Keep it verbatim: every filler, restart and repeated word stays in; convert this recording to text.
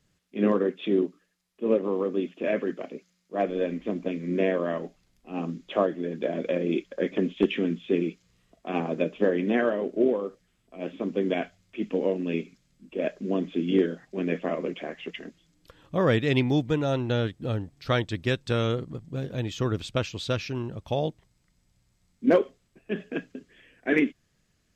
in order to deliver relief to everybody, rather than something narrow, um, targeted at a, a constituency uh, that's very narrow, or uh, something that people only get once a year when they file their tax returns. All right. Any movement on, uh, on trying to get uh, any sort of special session called? Nope. I mean,